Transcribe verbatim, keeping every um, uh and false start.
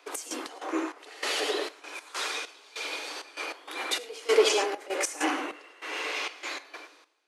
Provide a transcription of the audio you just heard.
Zieht um. Natürlich werde ich lange weg sein.